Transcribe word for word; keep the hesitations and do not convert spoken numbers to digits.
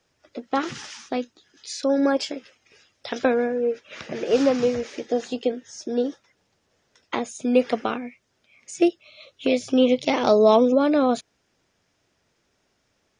the back, like, so much, like, temporary. And in the movie theaters, you can sneak a Snicker bar. See, you just need to get a long one or